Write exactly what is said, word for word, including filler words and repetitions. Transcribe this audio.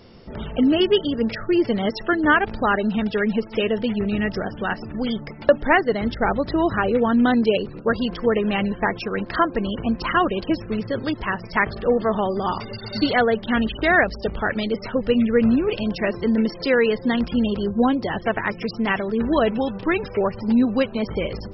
and maybe even treasonous for not applauding him during his State of the Union address last week. The president traveled to Ohio on Monday, where he toured a manufacturing company and touted his recently passed tax overhaul law. The L A County Sheriff's Department is hoping renewed interest in the mysterious nineteen eighty-one death of actress Natalie Wood will bring forth new witnesses.